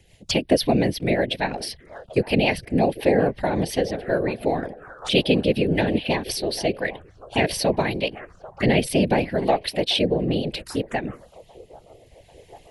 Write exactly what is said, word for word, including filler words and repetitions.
Take this woman's marriage vows. You can ask no fairer promises of her reform. She can give you none half so sacred, half so binding, and I see by her looks that she will mean to keep them.